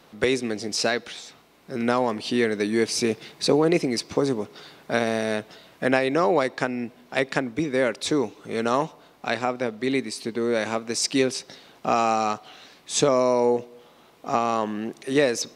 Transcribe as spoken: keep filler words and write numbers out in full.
basements in Cyprus. And now I'm here in the U F C. So anything is possible. Uh, and I know I can, I can be there too, you know? I have the abilities to do it. I have the skills. Uh, so, um, yes,